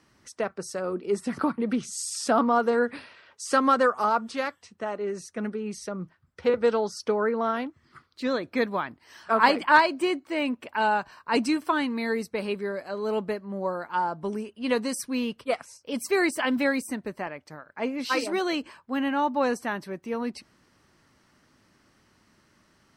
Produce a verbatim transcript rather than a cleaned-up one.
episode, is there going to be some other some other object that is going to be some pivotal storyline? Julie, good one. Okay. I I did think uh, I do find Mary's behavior a little bit more uh, believe. You know, this week, yes, it's very. I'm very sympathetic to her. I, she's I really, when it all boils down to it, the only two.